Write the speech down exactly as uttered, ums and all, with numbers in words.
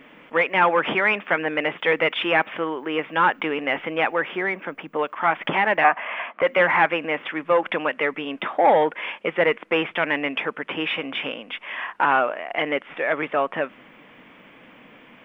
Right now we're hearing from the minister that she absolutely is not doing this, and yet we're hearing from people across Canada that they're having this revoked, and what they're being told is that it's based on an interpretation change, uh, and it's a result of